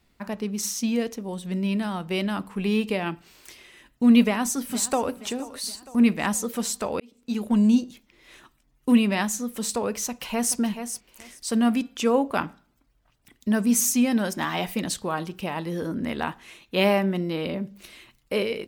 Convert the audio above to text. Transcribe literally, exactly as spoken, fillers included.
det vi siger til vores veninder og venner og kollegaer. Universet forstår ikke jokes. Universet forstår ikke ironi. Universet forstår ikke sarkasme. Så når vi joker, når vi siger noget sådan, nej, jeg finder sgu aldrig kærligheden, eller ja, men øh, øh,